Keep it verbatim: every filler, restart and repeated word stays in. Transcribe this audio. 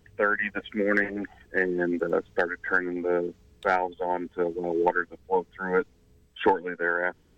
thirty this morning and uh, started turning the valves on to allow water to flow through it shortly thereafter.